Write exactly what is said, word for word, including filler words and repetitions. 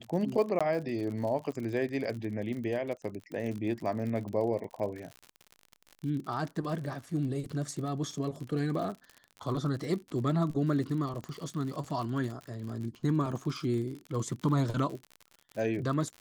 تكون إمم. قدرة عادي، المواقف اللي زي دي الأدرينالين بيعلى، فبتلاقي بيطلع منك باور قوي يعني. إمم، قعدت بقى أرجع في يوم لقيت نفسي بقى بُص بقى الخطورة هنا بقى، خلاص أنا تعبت وبانهج وهُم الاتنين ما يعرفوش أصلًا يقفوا على المَيّة، يعني ما الاتنين ما يعرفوش ي لو سِبتهم هيغرقوا، أيوه. ده ماسكه